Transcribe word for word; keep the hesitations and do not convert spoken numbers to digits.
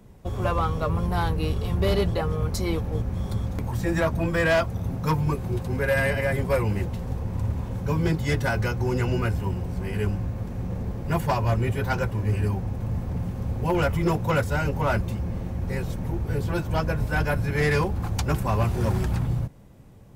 okulabanga munnange embeera edda mu nteeko kusinziira ku mbeera ku mbeera ya environment gavumenti yeetaaga goonya mu mazzi omubeeremu naffe abantu netwetaaga tubeerewo wabula tulina okukola saa nkola nti ensolo zitwagala zibeerewo naffe abantu nga bwe